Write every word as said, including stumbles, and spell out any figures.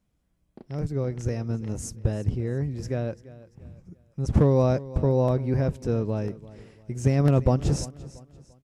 I have to go examine this bed here. You just got this prologue. Prologue. You have to like examine a bunch of. St